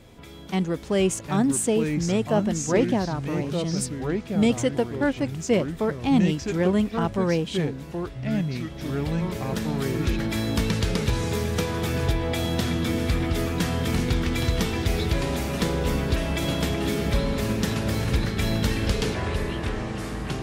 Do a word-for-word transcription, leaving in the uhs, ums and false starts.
and replace and unsafe replace makeup unsafe and breakout operations and breakout makes it the perfect fit for any drilling operation. For any drilling operation.